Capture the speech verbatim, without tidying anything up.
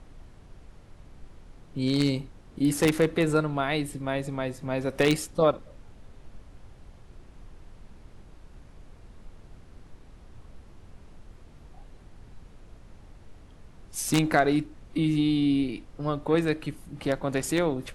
E isso aí foi pesando mais, e mais, e mais, e mais, até estourar. Sim, cara, e, e uma coisa que, que aconteceu,